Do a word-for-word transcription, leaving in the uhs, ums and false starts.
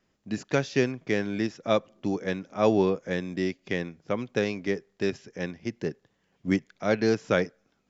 discussion can last up to an hour and they can sometime get tense and heated with other side